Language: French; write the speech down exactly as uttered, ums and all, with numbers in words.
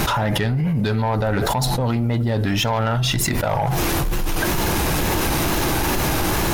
Hagen demanda le transport immédiat de Jeanlin chez ses parents.